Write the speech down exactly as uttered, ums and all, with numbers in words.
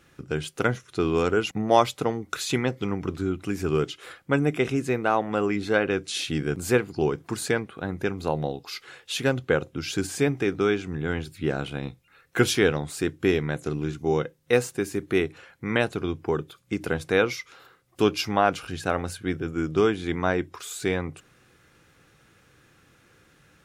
das transportadoras mostram um crescimento do número de utilizadores, mas na Carris ainda há uma ligeira descida de zero vírgula oito por cento em termos homólogos, chegando perto dos sessenta e dois milhões de viagens. Cresceram C P Metro de Lisboa, S T C P Metro do Porto e Transtejo, todos somados registraram uma subida de dois vírgula cinco por cento.